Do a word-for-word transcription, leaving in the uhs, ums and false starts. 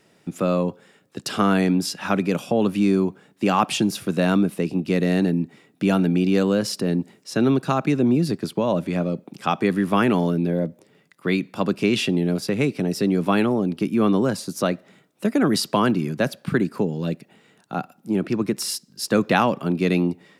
info, the times, how to get a hold of you, the options for them if they can get in and be on the media list, and send them a copy of the music as well. If you have a copy of your vinyl and they're a great publication, you know, say, hey, can I send you a vinyl and get you on the list? It's like, they're going to respond to you. That's pretty cool. Like, uh, you know, people get stoked out on getting